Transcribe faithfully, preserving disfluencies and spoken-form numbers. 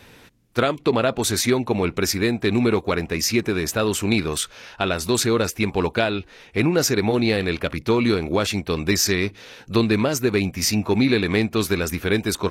Trump tomará posesión como el presidente número cuarenta y siete de Estados Unidos a las doce horas tiempo local en una ceremonia en el Capitolio en Washington, D C, donde más de veinticinco mil elementos de las diferentes corporaciones